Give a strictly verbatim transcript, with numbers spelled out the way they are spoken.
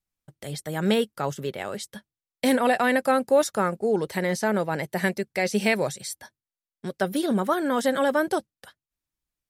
ja meikkausvideoista. En ole ainakaan koskaan kuullut hänen sanovan, että hän tykkäisi hevosista. Mutta Vilma vannoo sen olevan totta.